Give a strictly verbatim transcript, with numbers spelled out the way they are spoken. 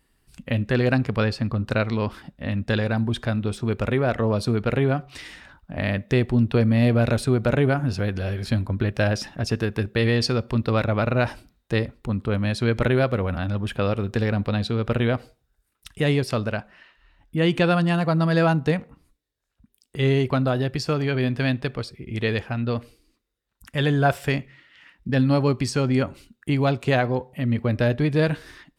en Telegram, que podéis encontrarlo en Telegram buscando sube para arriba, arroba sube para arriba, eh, t.me barra sube para arriba. La dirección completa es https dos punto barra barra t.me sube para arriba, pero bueno, en el buscador de Telegram ponéis sube para arriba y ahí os saldrá. Y ahí cada mañana cuando me levante y eh, cuando haya episodio, evidentemente, pues iré dejando el enlace del nuevo episodio, igual que hago en mi cuenta de Twitter,